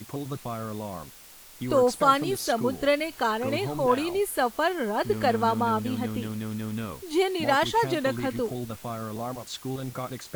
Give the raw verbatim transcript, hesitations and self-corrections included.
તોફાની સમુદ્રને કારણે હોળીની સફર રદ કરવામાં આવી હતી, જે નિરાશાજનક હતું.